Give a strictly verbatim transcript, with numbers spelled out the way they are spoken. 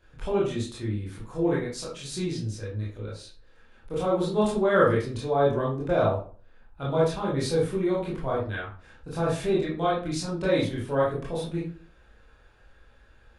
"Apologies to you for calling at such a season," said Nicholas, "but I was not aware of it until I had rung the bell, and my time is so fully occupied now that I feared it might be some days before I could possibly..."